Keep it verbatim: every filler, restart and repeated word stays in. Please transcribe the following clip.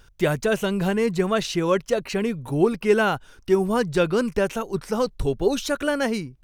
त्याच्या संघाने जेव्हा शेवटच्या क्षणी गोल केला तेव्हा जगन त्याचा उत्साह थोपवूच शकला नाही.